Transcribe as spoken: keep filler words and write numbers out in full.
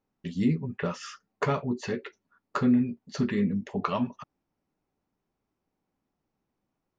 Atelier und das K O Z können zu den im Programm